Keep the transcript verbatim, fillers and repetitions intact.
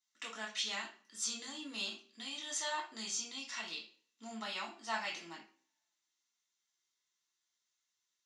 फट'ग्राफिया जिनै मे नैरोजा नैजिनै खालि मुम्बाइआव जागायदोंमोन।